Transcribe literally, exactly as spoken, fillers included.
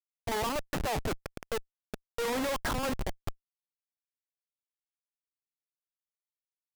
allow yourself to material content